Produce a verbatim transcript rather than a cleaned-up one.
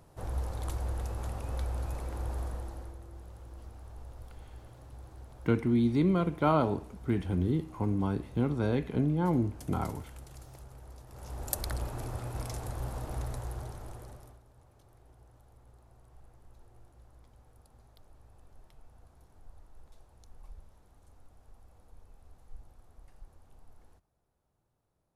Dydw i ddim ar gael bryd hynny, ond mae un ar ddeg yn iawn nawr.